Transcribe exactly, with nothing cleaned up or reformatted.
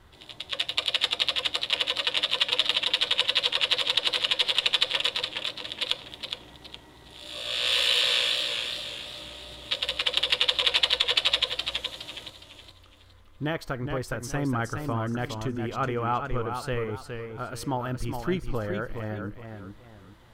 Next, I can place that same microphone next to the audio output of, say, a small M P three player, and